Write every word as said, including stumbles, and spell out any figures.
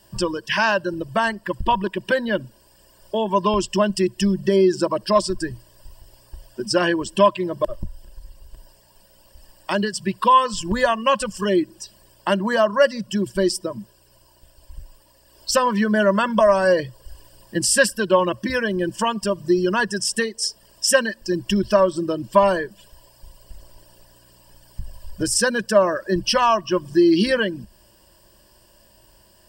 till it had in the bank of public opinion over those twenty-two days of atrocity that Zahi was talking about. And it's because we are not afraid and we are ready to face them. Some of you may remember I insisted on appearing in front of the United States Senate in two thousand five. The senator in charge of the hearing